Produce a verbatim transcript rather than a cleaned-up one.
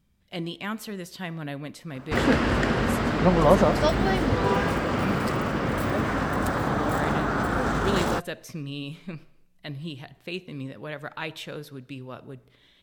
And the answer this time when I went to my bishop was, Lord, it really was up to me. And he had faith in me that whatever I chose would be what would